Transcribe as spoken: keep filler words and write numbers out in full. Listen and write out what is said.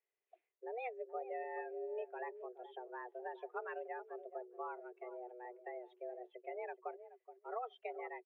Na nézzük, hogy uh, mik a legfontosabb változások. Ha már ugye azt mondtuk, hogy barna kenyér meg teljes kivelésű kenyér, akkor a rostkenyerek